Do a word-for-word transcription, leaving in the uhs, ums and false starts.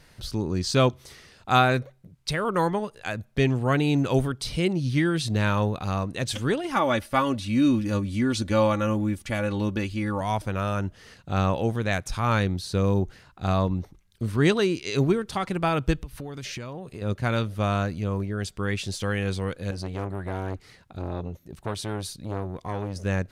Absolutely. So, uh, Terranormal, I've been running over ten years now. Um, that's really how I found you, you know, years ago. And I know we've chatted a little bit here off and on uh, over that time. So, um, really, we were talking about a bit before the show, you know, kind of, uh, you know, your inspiration starting as a, as a younger guy. Um, of course, there's, you know, always that